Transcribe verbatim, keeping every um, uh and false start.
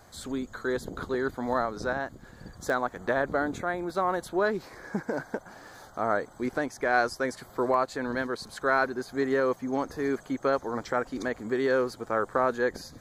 sweet, crisp, clear from where I was at. Sound like a dad burn train was on its way. All right, we thanks guys. Thanks for watching. Remember, subscribe to this video if you want to. Keep up. We're going to try to keep making videos with our projects.